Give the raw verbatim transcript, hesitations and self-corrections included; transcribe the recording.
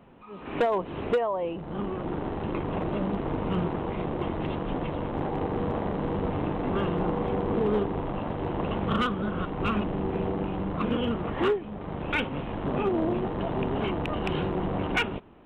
So silly.